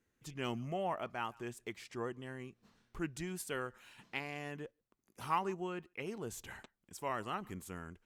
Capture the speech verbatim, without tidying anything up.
to know more about this extraordinary producer and Hollywood A-lister, as far as I'm concerned.